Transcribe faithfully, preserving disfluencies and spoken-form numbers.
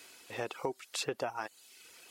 I had hoped to die.